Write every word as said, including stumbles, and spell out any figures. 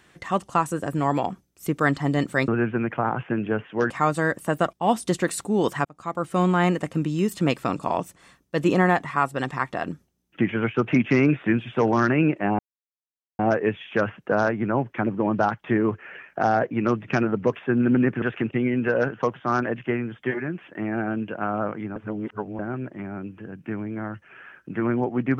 held classes as normal. Superintendent Frank lives in the class and just works. Hauser says that all district schools have a copper phone line that can be used to make phone calls, but the internet has been impacted. Teachers are still teaching, students are still learning, and uh, it's just, uh, you know, kind of going back to, uh, you know, kind of the books and the manipulation, just continuing to focus on educating the students and, uh, you know, knowing them and uh, doing our, doing what we do.